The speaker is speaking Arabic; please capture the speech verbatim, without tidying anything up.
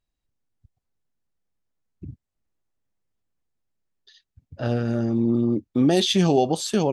أم، ماشي. هو بصي، هو